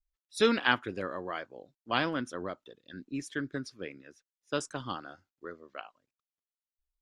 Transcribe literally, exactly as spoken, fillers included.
Soon after their arrival, violence erupted in eastern Pennsylvania's Susquehanna River valley.